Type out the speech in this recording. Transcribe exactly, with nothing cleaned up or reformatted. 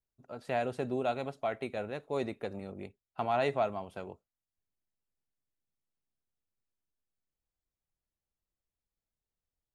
शहरों से दूर आके बस पार्टी कर रहे हैं, कोई दिक्कत नहीं होगी। हमारा ही फार्म हाउस है वो।